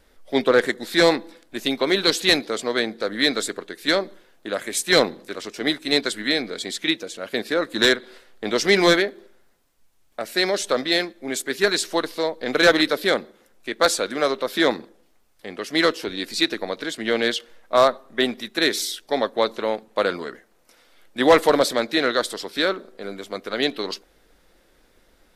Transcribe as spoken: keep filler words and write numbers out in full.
Junto a la ejecución de cinco mil doscientas noventa viviendas de protección y la gestión de las ocho mil quinientas viviendas inscritas en la agencia de alquiler, en dos mil nueve hacemos también un especial esfuerzo en rehabilitación, que pasa de una dotación en dos mil ocho de diecisiete coma tres millones a veintitrés coma cuatro para el nueve. De igual forma, se mantiene el gasto social en el desmantelamiento de los